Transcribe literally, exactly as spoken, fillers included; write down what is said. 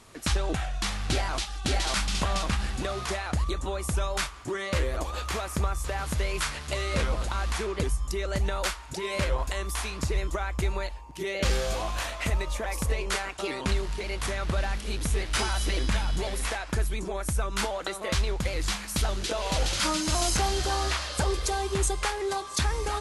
Two, yeah, yeah, uh, no doubt, your boy's so real. Plus my style stays ill. I do this deal and no deal. M C Jim rockin' with Gil, and the track stay knockin'. You get it down, but I keep it poppin'. Won't stop cause we want some more. This that new-ish Slumdog.